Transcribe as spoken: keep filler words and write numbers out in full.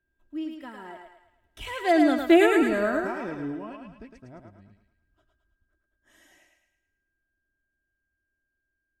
We've got Kevin the Farrier. Hi, everyone. Thanks for having me.